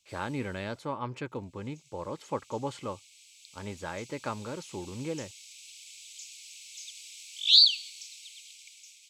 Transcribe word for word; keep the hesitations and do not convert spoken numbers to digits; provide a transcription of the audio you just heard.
ह्या निर्णयाचो आमच्या कंपनीक बरोच फटको बसलो आनी जायते कामगार सोडून गेले.